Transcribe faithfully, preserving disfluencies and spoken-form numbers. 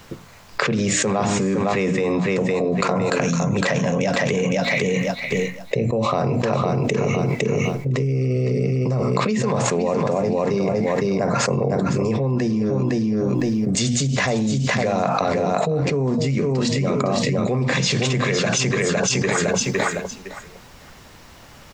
クリスマスプレゼント交換会みたいなのやってやってやってでご飯食べてでなんかクリスマス終わるとあれってなんかその日本でいう自治体があの公共事業としてなんかゴミ回収来てくれるらしいくれるらしいくれるらしいくれるらしい